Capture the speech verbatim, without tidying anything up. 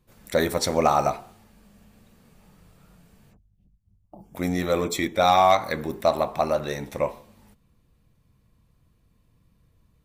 Cioè io facevo l'ala, quindi velocità e buttare la palla dentro.